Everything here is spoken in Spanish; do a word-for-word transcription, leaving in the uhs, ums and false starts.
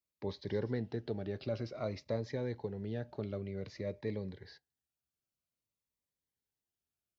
Posteriormente tomaría clases a distancia de economía con la Universidad de Londres.